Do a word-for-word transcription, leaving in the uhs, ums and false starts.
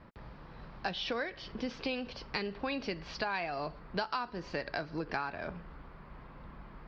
A short, distinct, and pointed style, the opposite of legato.